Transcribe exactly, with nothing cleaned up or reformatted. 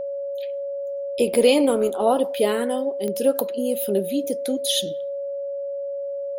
Ik rin nei myn âlde piano en druk op ien fan de wite toetsen.